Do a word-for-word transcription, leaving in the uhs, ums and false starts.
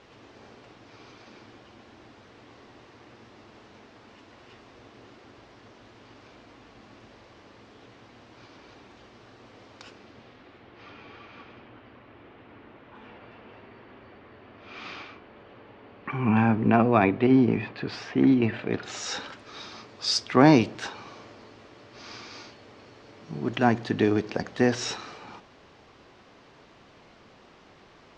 I have no idea to see if it's straight. I would like to do it like this.